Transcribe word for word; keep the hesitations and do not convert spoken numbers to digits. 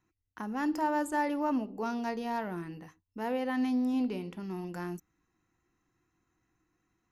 Abantu abazaalibwa mu ggwanga lya Rwanda babeera n'ennyindo entono nga